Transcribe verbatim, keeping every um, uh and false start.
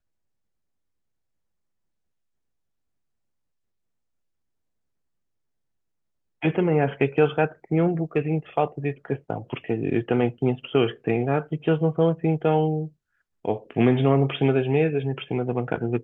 Eu também acho que aqueles gatos tinham um bocadinho de falta de educação, porque eu também conheço pessoas que têm gatos e que eles não são assim tão. Ou pelo menos não andam por cima das mesas, nem por cima da bancada da